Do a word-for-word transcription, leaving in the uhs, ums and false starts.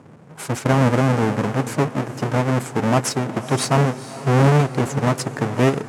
в реално време да обработва и да ти дава информация, и то само минималната информация къде